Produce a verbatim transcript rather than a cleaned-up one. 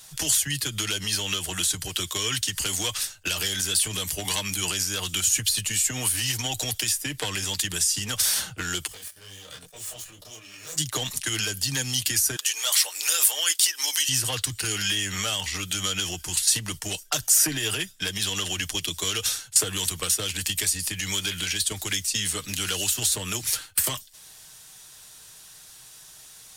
Poursuite de la mise en œuvre de ce protocole qui prévoit la réalisation d'un programme de réserve de substitution vivement contesté par les anti-bassines. Le préfet enfonce le cours indiquant que la dynamique est celle d'une marche en avant et qu'il mobilisera toutes les marges de manœuvre possibles pour accélérer la mise en œuvre du protocole, saluant au passage l'efficacité du modèle de gestion collective de la ressource en eau. Fin